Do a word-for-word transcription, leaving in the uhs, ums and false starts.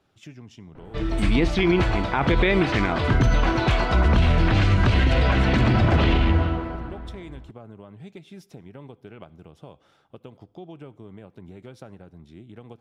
이슈 중심으로 y vía streaming en app Mi Senado. 블록체인을 기반으로 한 회계 시스템 이런 것들을 만들어서 어떤 국고보조금의 어떤 예결산이라든지 이런 것